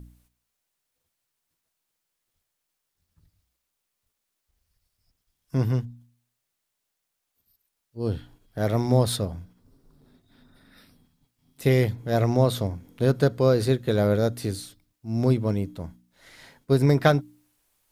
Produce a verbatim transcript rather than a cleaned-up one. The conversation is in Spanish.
Ujú. Uy, hermoso. Sí, hermoso. Yo te puedo decir que la verdad sí es muy bonito. Pues me encanta.